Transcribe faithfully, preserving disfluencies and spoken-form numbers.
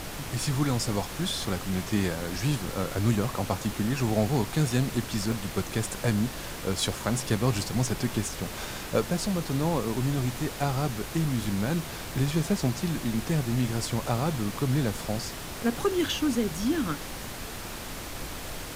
Et si vous voulez en savoir plus sur la communauté euh, juive euh, à New York en particulier, je vous renvoie au quinzième épisode du podcast Amis euh, sur Friends qui aborde justement cette question. Euh, passons maintenant euh, aux minorités arabes et musulmanes. Les U S A sont-ils une terre d'immigration arabe comme l'est la France ? La première chose à dire,